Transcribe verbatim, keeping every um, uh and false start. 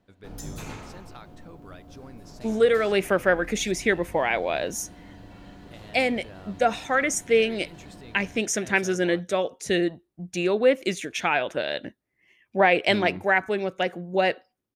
I've been doing it since October. I joined the same literally for forever because she was here before I was. And, and um, the hardest thing I think sometimes as an adult to deal with is your childhood, right? And mm. like grappling with like what